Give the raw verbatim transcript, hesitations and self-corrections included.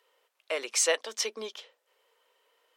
Alexanderteknik.